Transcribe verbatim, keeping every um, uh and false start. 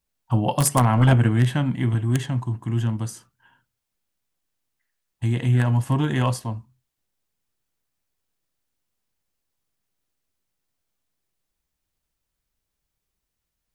هو اصلا عاملها بريفيشن ايفالويشن كونكلوجن بس. هي هي المفروض ايه اصلا؟